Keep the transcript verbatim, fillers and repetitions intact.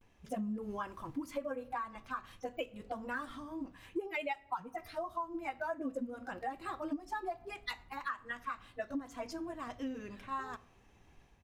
จำนวนของผู้ใช้บริการนะคะจะติดอยู่ตรงหน้าห้องยังไงเนี่ยก่อนที่จะเข้าห้องเนี่ยก็ดูจำนวนก่อนก็ได้ค่ะว่าเราไม่ชอบยัดเยียดอัดแออัดนะคะแล้วก็มาใช้ช่วงเวลาอื่นค่ะ